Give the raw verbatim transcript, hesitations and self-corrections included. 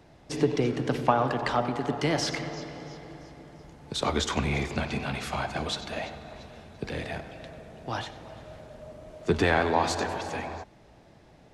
It's the date that the file got copied to the disk. It's August twenty-eighth, nineteen ninety-five. That was the day. The day it happened. What? The day I lost everything.